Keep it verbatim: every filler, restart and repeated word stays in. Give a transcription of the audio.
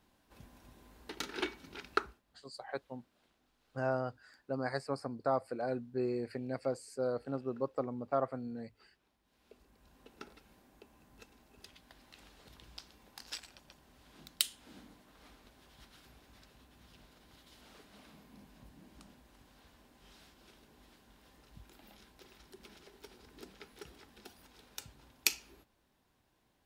عشان صحتهم. آآ لمّا يحس مثلًا بتعب في القلب، في النَفَس، في ناس بتبطّل لمّا تعرف إن